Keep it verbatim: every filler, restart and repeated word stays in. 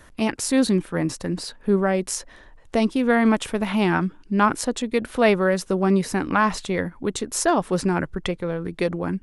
Aunt Susan, for instance, who writes, "Thank you very much for the ham. Not such a good flavor as the one you sent last year, which itself was not a particularly good one.